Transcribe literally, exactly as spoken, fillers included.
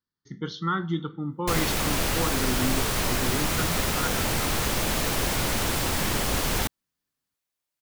Questi personaggi dopo un po' escono fuori dal linguaggio